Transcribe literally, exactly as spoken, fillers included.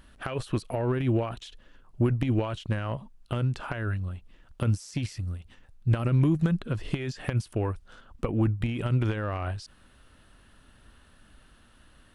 House was already watched, would be watched now untiringly, unceasingly. Not a movement of his henceforth but would be under their eyes.